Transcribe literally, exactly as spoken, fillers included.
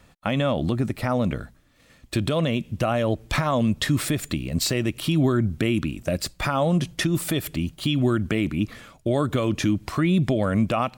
I know. Look at the calendar. To donate, dial pound two fifty and say the keyword baby. That's pound two fifty, keyword baby, or go to preborn dot